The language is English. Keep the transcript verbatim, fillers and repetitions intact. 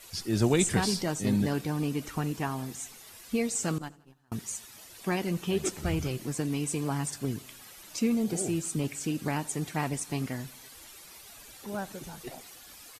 is a waitress. Scotty doesn't know donated twenty dollars. Here's some money. Fred and Kate's playdate was amazing last week. Tune in to oh. see Snakes eat rats and Travis finger. We'll have to talk about it.